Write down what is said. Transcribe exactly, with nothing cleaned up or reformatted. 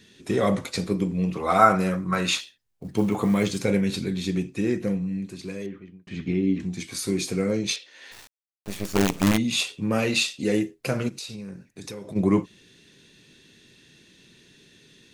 Tem, óbvio que tinha todo mundo lá, né? Mas o público é majoritariamente L G B T, então muitas lésbicas, muitos gays, muitas pessoas trans, muitas pessoas bis, mas. E aí também tinha. Eu tava com um grupo